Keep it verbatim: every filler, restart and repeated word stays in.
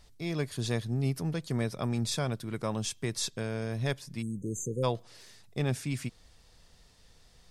Eerlijk gezegd niet, omdat je met Amin Sarr natuurlijk al een spits uh, hebt die dus zowel in een vier vier